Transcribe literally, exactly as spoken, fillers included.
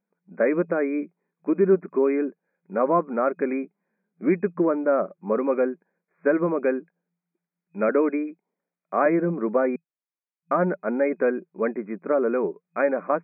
దైవతాయి, కుదిరుత్ కోయిల్, நவாப் நாற்கலி, வீட்டுக்கு வந்த மருமகள், செல்வமகள், నడోడి, ఆయిరం రూబాయి, ఆన్ అన్నైతల్ వంటి చిత్రాలలో ఆయన హాస్య